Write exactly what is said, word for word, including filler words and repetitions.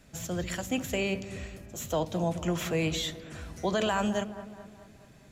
Oder ich habe es nicht gesehen, dass das Datum abgelaufen ist. Oder Länder,